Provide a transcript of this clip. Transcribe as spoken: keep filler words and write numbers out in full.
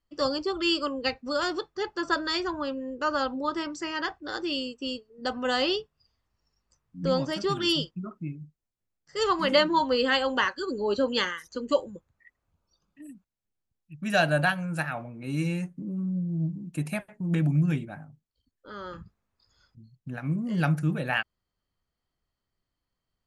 Tưởng cái trước đi còn gạch vữa vứt hết ra sân đấy, xong rồi bao giờ mua thêm xe đất nữa thì thì đầm vào đấy. Tường xây trước đi. Thế không phải đêm hôm thì hai ông bà cứ phải ngồi trong nhà trông trộm. Bây giờ là đang rào bằng cái cái thép B bốn mươi vào. À. Lắm lắm thứ phải làm.